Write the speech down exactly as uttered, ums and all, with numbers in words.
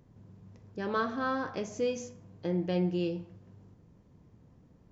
Yamaha Asics and Bengay